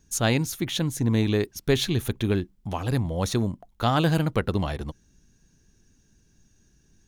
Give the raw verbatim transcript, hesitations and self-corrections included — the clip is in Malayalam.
സയൻസ് ഫിക്ഷൻ സിനിമയിലെ സ്പെഷ്യൽ ഇഫക്റ്റുകൾ വളരെ മോശവും കാലഹരണപ്പെട്ടതുമായിരുന്നു.